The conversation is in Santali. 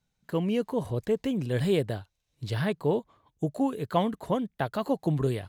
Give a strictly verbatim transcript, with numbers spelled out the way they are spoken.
ᱠᱟᱹᱢᱤᱭᱟᱹ ᱠᱚ ᱦᱚᱛᱮᱛᱮᱧ ᱞᱟᱹᱲᱦᱟᱹᱭ ᱮᱫᱟ ᱡᱟᱦᱟᱸᱭ ᱠᱚ ᱩᱠᱩ ᱮᱠᱟᱣᱩᱱᱴ ᱠᱷᱚᱱ ᱴᱟᱠᱟ ᱠᱚ ᱠᱩᱢᱲᱩᱭᱟ ᱾